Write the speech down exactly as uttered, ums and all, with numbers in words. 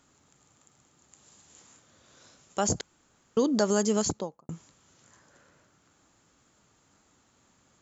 построй маршрут до владивостока